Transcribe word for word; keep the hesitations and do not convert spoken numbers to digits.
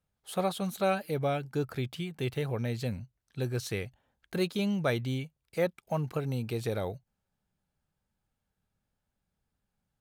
सरासनस्रा एबा गोख्रैथि दैथायहरनायजों लोगोसे ट्रेकिं बायदि एड-अनफोरनि गेजेराव।